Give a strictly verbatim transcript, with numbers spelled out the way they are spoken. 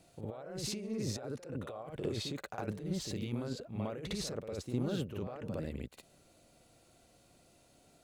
وارانسی ہٕنٛدۍ زیادٕ تر گھاٹ ٲسِکھ اردٲہِمہِ صٔدی منٛز مراٹھی سرپرستی منٛز دُبارٕ بنٲومٕتۍ